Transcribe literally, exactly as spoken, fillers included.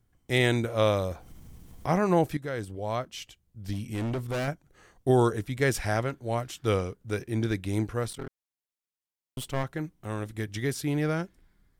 And uh, I don't know if you guys watched the end of that, or if you guys haven't watched the, the end of the game presser. I was talking. I don't know if you guys, did you guys see any of that?